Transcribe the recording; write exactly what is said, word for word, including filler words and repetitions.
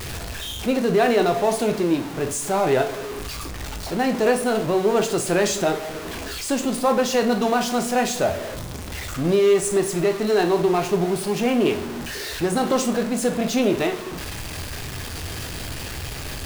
Книгата Деяния на апостолите ни представя една интересна, вълнуваща среща. Всъщност това беше една домашна среща. Ние сме свидетели на едно домашно богослужение. Не знам точно какви са причините.